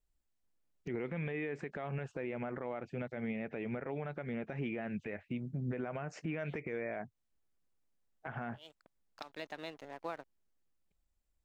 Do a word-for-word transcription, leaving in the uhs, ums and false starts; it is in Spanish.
Yo creo que en medio de ese caos no estaría mal robarse una camioneta. Yo me robo una camioneta gigante, así de la más gigante que vea. Ajá. Sí, completamente de acuerdo.